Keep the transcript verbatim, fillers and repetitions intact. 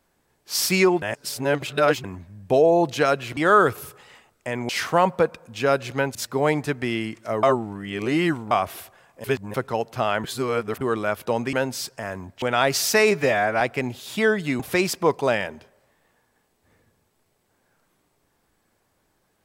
Sealed and bowl judge the earth. And trumpet judgment's going to be a really rough and difficult time for those who are left on the fence. And when I say that, I can hear you, Facebook land.